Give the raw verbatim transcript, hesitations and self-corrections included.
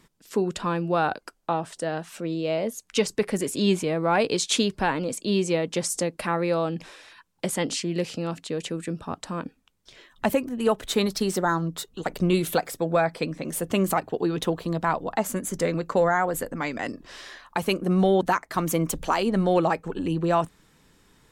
full-time work after three years, just because it's easier, right? It's cheaper and it's easier just to carry on essentially looking after your children part-time. I think that the opportunities around like new flexible working things, so things like what we were talking about, what Essence are doing with core hours at the moment, I think the more that comes into play, the more likely we are